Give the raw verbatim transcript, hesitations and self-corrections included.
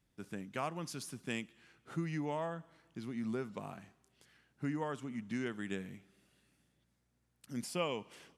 to think. God wants us to think who you are is what you live by. Who you are is what you do every day. And so